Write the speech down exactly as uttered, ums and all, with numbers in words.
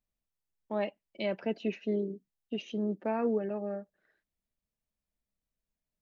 Ouais et après tu fi tu finis pas ou alors, heu